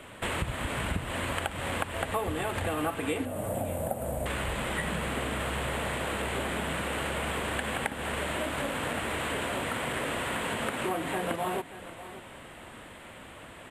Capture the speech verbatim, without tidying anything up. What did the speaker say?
Oh, now it's going up again. Go on, turn the light off.